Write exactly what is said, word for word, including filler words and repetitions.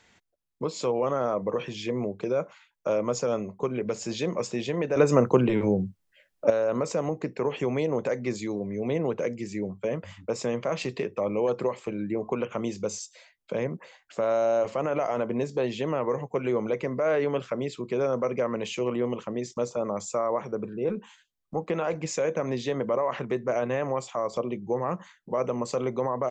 بص، هو انا بروح الجيم وكده. آه مثلا كل بس الجيم اصل الجيم ده لازما كل يوم. آه مثلا ممكن تروح يومين وتأجز يوم، يومين وتأجز يوم، فاهم؟ بس ما ينفعش تقطع اللي هو تروح في اليوم كل خميس بس، فاهم؟ ف... فانا لا، انا بالنسبه للجيم انا بروح كل يوم، لكن بقى يوم الخميس وكده انا برجع من الشغل يوم الخميس مثلا على الساعه واحدة بالليل. ممكن أجي ساعتها من الجيم، بروح البيت بقى انام واصحى اصلي الجمعه، وبعد ما اصلي الجمعه بقى